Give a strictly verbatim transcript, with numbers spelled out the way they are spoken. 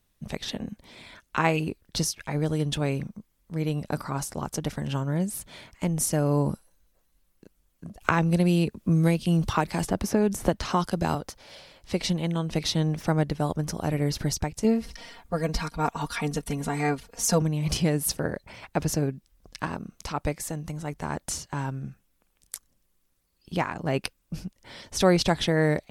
fiction. I just, I really enjoy reading across lots of different genres. And so I'm going to be making podcast episodes that talk about fiction and nonfiction from a developmental editor's perspective. We're going to talk about all kinds of things. I have so many ideas for episode um, topics and things like that. Um, yeah, like story structure